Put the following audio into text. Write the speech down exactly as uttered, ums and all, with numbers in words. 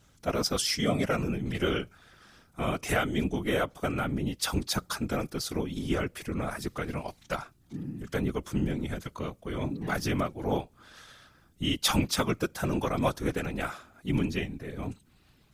따라서 수용이라는 의미를 어, 대한민국에 아프간 난민이 정착한다는 뜻으로 이해할 필요는 아직까지는 없다. 음. 일단 이걸 분명히 해야 될 것 같고요. 네. 마지막으로 이 정착을 뜻하는 거라면 어떻게 되느냐 이 문제인데요.